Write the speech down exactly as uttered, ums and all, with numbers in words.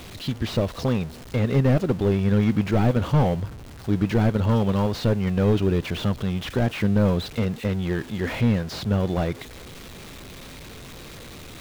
to keep yourself clean. And inevitably, you know, you'd be driving home, we'd be driving home, and all of a sudden your nose would itch or something. You'd scratch your nose, and, and your, your hands smelled like